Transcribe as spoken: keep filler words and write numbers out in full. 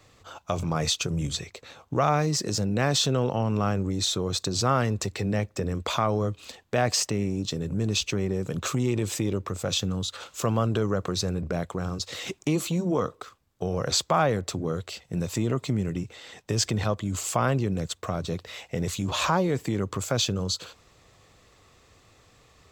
of Maestro Music. Rise is a national online resource designed to connect and empower backstage and administrative and creative theater professionals from underrepresented backgrounds. If you work or aspire to work in the theater community, this can help you find your next project. And if you hire theater professionals